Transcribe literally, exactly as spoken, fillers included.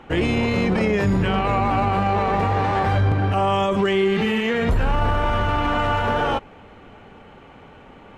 Arabian Nights, Arabian Nights.